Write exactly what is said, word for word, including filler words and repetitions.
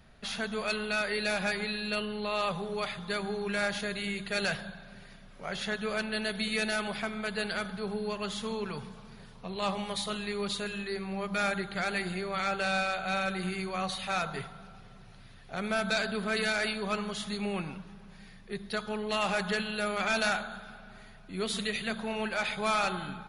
أشهد أن لا إله إلا الله وحده لا شريك له، وأشهد أن نبينا محمدًا عبده ورسوله، اللهم صل وسلم وبارك عليه وعلى آله وأصحابه. أما بعد، فيا أيها المسلمون، اتقوا الله جل وعلا يصلح لكم الأحوال